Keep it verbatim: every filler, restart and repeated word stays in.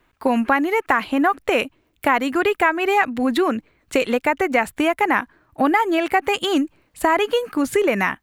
Company ᱨᱮ ᱛᱟᱦᱮᱱ ᱚᱠᱛᱮ ᱠᱟᱹᱨᱤᱜᱚᱨᱤ ᱠᱟᱹᱢᱤ ᱨᱮᱭᱟᱜ ᱵᱩᱡᱩᱱ ᱪᱮᱫ ᱞᱮᱠᱟᱛᱮ ᱡᱟᱹᱥᱛᱤ ᱟᱠᱟᱱᱟ ᱚᱱᱟ ᱧᱮᱞ ᱠᱟᱛᱮ ᱤᱧ ᱥᱟᱹᱨᱤᱜᱮᱧ ᱠᱩᱥᱤ ᱞᱮᱱᱟ ᱾